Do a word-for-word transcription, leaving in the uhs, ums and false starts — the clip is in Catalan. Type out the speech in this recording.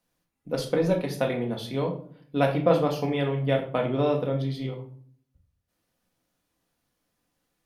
Després d'aquesta eliminació, l'equip es va sumir en un llarg període de transició.